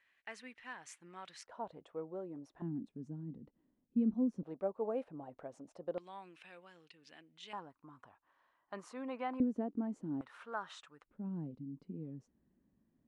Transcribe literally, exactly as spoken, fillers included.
As we passed the modest cottage where William's parents resided, he impulsively broke away from my presence to bid a long farewell to his angelic mother, and soon again he was at my side, flushed with pride and tears.